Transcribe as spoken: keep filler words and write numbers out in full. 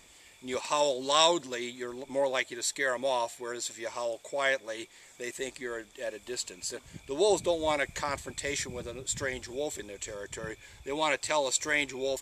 and you howl loudly, you're more likely to scare them off, whereas if you howl quietly, they think you're at a distance. The wolves don't want a confrontation with a strange wolf in their territory. They want to tell a strange wolf